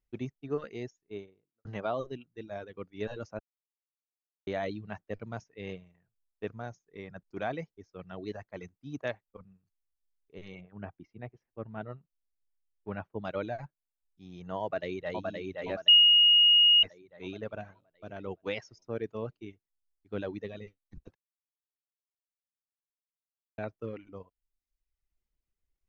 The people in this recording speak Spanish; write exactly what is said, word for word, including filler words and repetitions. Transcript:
turístico es eh, los nevados del- de, la de Cordillera de los Andes. Que hay unas termas, eh, termas eh, naturales que son agüitas calentitas con eh, unas piscinas que se formaron, unas fumarolas y no para ir ahí, para ir ahí a es increíble para, para los huesos, sobre todo, que, que con la agüita caliente harto los